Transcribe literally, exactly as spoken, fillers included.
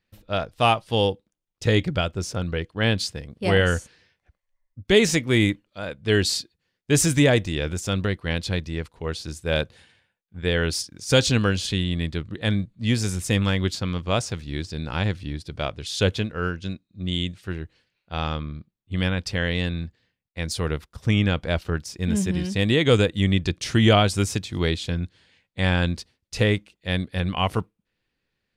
uh, thoughtful take about the Sunbreak Ranch thing, yes. where basically uh, there's this is the idea. The Sunbreak Ranch idea, of course, is that there's such an emergency you need to, and uses the same language some of us have used and I have used about there's such an urgent need for um, humanitarian and sort of cleanup efforts in the mm-hmm. city of San Diego that you need to triage the situation and take and and offer